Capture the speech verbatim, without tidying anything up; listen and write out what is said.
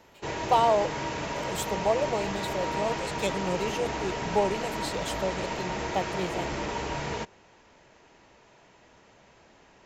πάω στον πόλεμο, είμαι στρατιώτης και γνωρίζω ότι μπορεί να θυσιαστώ για την πατρίδα.